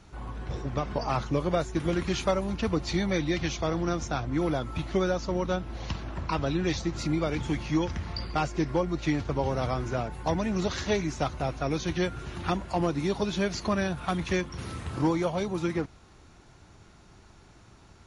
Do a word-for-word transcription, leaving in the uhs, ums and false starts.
خوب با اخلاق بسکتبال کشورمون که با تیم ملی کشورمون هم سهمیه المپیک رو به دست آوردن. اولین رشته تیمی برای توکیو بسکتبال بود که این اتفاق رقم زد. آلمان این روزا خیلی سخت در تلاشه که هم آمادگی خودش حفظ کنه، همین که رویاهای بزرگ